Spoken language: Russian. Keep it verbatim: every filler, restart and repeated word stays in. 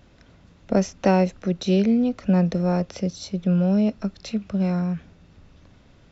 поставь будильник на двадцать седьмое октября